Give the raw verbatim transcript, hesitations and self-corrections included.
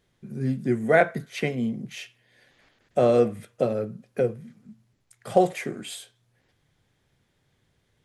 the, the rapid change of, uh, of cultures